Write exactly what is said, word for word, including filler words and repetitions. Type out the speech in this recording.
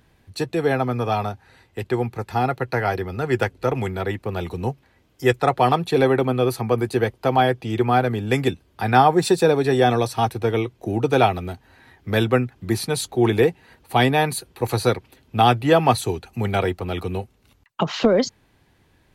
Budget വേണമെന്നതാണ് ഏറ്റവും പ്രധാനപ്പെട്ട കാര്യമെന്ന് വിദഗ്ധർ മുന്നറിയിപ്പ് നൽകുന്നു. എത്ര പണം ചെലവിടുമെന്നത് സംബന്ധിച്ച് വ്യക്തമായ തീരുമാനമില്ലെങ്കിൽ അനാവശ്യ ചെലവ് ചെയ്യാനുള്ള സാധ്യതകൾ കൂടുതലാണെന്ന് മെൽബൺ ബിസിനസ് സ്കൂളിലെ ഫൈനാൻസ് പ്രൊഫസർ നാദിയ മസൂദ് മുന്നറിയിപ്പ് നൽകുന്നു. First,